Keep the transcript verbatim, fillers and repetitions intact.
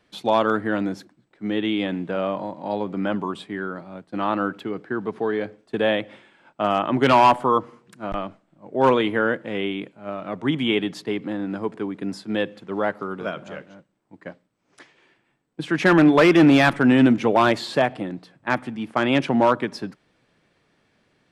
Slaughter here on this committee and uh, all of the members here. Uh, it's an honor to appear before you today. Uh, I'm going to offer uh, orally here a uh, abbreviated statement in the hope that we can submit to the record. Without objection. Uh, okay. Mister Chairman, late in the afternoon of July second, after the financial markets had